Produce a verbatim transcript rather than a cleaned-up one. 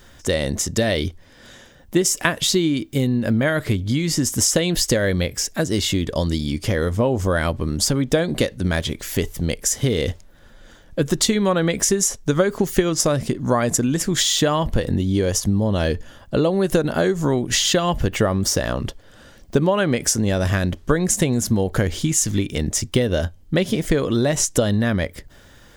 day in to day. This actually in America uses the same stereo mix as issued on the U K Revolver album, so we don't get the magic fifth mix here. Of the two mono mixes, the vocal feels like it rides a little sharper in the U S mono, along with an overall sharper drum sound. The mono mix, on the other hand, brings things more cohesively in together, making it feel less dynamic.